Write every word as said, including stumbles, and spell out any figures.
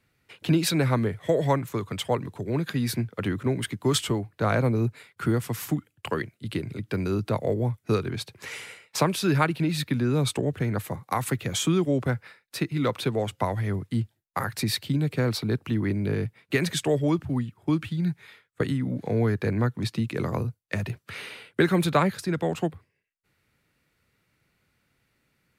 Kineserne har med hård hånd fået kontrol med coronakrisen, og det økonomiske godstog, der er dernede, kører for fuld drøn igen. Ikke dernede, derovre hedder det vist. Samtidig har de kinesiske ledere store planer for Afrika og Sydeuropa, til helt op til vores baghave i Arktis. Kina kan altså let blive en øh, ganske stor hovedpine for E U og Danmark, hvis de ikke allerede er det. Velkommen til dig, Christina Boutrup.